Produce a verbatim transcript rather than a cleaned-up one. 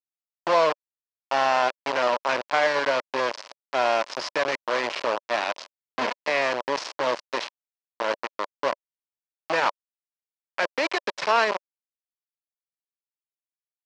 Well, uh, you know, I'm tired of this uh, systemic racial mess, and this smells fishy. Now, I think at the time